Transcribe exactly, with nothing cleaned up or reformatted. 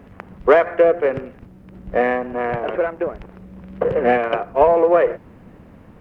wrapped up in, and uh, that's what I'm doing. Uh, all the way.